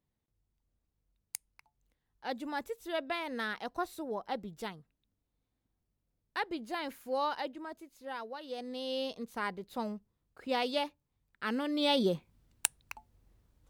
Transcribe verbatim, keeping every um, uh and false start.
Adwumatitire bɛn na ɛkɔ so wɔ Abidjan. Abidjanfoɔ adwumatitire a wɔyɛ ne ntadetɔn, kuayɛ, anoneɛyɛ.